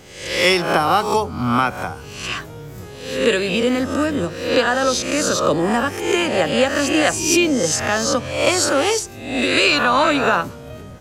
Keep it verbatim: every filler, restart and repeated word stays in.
El tabaco mata. Pero vivir en el pueblo, pegada a los quesos como una bacteria día tras día sin descanso, eso es divino, oiga.